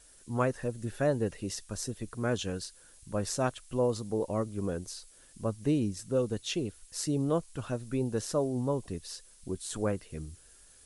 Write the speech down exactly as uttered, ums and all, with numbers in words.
might have defended his pacific measures by such plausible arguments, but these, though the chief, seem not to have been the sole motives which swayed him.